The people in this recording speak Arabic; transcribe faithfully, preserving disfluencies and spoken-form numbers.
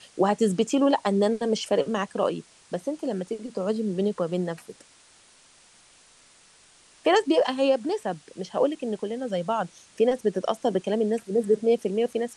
وهتثبتي له لا ان انا مش فارق معاك رايي. بس انت لما تيجي تقعدي ما بينك وبين نفسك، في ناس بيبقى هي بنسب، مش هقولك ان كلنا زي بعض، في ناس بتتاثر بكلام الناس بنسبه مية في المية، وفي ناس